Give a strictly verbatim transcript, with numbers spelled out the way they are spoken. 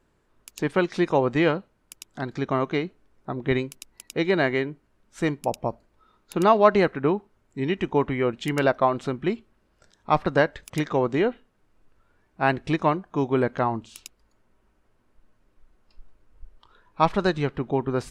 So if I'll click over there and click on OK, I'm getting again again same pop-up. So now what you have to do, you need to go to your Gmail account simply. After that, click over there and click on Google Accounts. After that, you have to go to the